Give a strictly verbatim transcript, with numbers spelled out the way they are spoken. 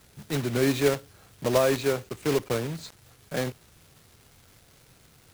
Indonesia, Malaysia, the Philippines, and